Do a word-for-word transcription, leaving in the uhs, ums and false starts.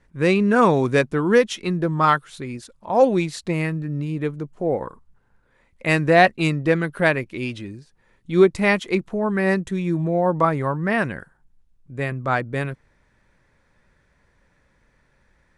They know that the rich in democracies always stand in need of the poor, and that in democratic ages you attach a poor man to you more by your manner than by benefit.